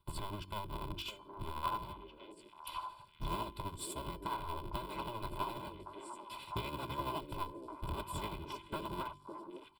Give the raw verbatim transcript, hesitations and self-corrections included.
seus balões e outro solitário para levar e ainda deu outro, todos eles pelo mar.